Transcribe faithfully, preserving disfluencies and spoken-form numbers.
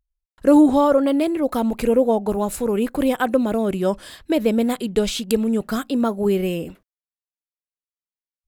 Rũhuho runene nĩ rũkamũkĩrwo rũgongo rwa bũrũri kũrĩa andũ marorio metheme na indo cingĩmunyũka imagwĩre.